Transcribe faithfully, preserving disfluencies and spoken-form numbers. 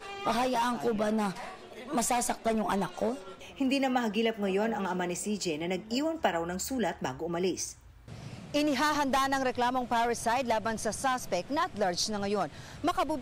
Pahayaan ko ba na masasaktan yung anak ko? Hindi na mahagilap ngayon ang ama ni C J na nag-iwan pa raw ng sulat bago umalis. Inihahanda ng reklamong parricide laban sa suspect na at large na ngayon. Makabubuti